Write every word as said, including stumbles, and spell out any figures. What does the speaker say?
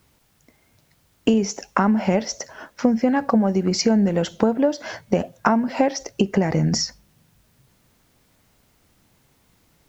East Amherst funciona como división de los pueblos de Amherst y Clarence.